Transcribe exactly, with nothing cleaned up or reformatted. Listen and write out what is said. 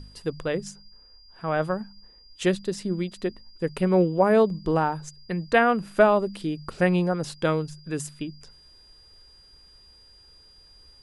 to the place. However, just as he reached it, there came a wild blast, and down fell the key, clanging on the stones at his feet.